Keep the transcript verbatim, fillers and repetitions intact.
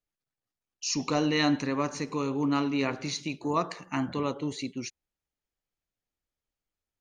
Sukaldean trebatzeko egunaldi artistikoak antolatu zituzten.